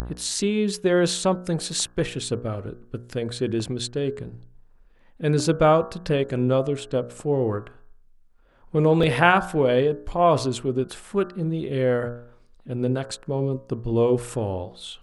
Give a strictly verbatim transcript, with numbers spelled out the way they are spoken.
It sees there is something suspicious about it, but thinks it is mistaken, and is about to take another step forward. When only halfway, it pauses with its foot in the air, and the next moment the blow falls.